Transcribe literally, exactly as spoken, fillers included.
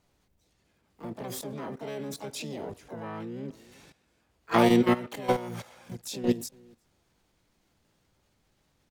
Prosovna, u které jenom stačí očkování. A jinak čím víc